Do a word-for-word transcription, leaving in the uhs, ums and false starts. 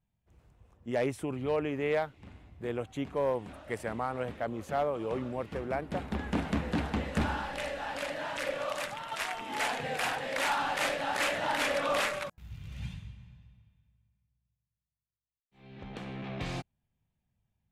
Y ahí surgió la idea de los chicos que se llamaban Los Descamisados y hoy Muerte Blanca.